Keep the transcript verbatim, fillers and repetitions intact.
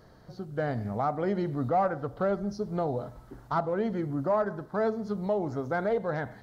of Daniel. I believe he regarded the presence of Noah. I believe he regarded the presence of Moses and Abraham.